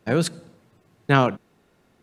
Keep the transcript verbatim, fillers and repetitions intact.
I was now